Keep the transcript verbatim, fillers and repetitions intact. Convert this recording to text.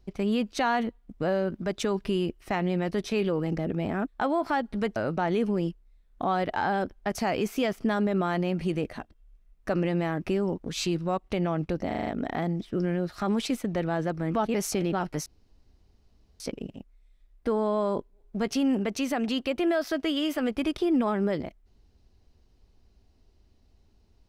थे। ये चार बच्चों की फैमिली में, तो छः लोग हैं घर में। यहाँ अब वो खत बालिग हुई और अच्छा इसी असना में माँ ने भी देखा कमरे में आके, वो she walked in on to them and उन्होंने खामोशी से दरवाज़ा बंद किया, वापस चली वापस चली गई। तो बच्ची बच्ची समझी, कहती मैं उस वक्त यही समझती थी कि नॉर्मल है,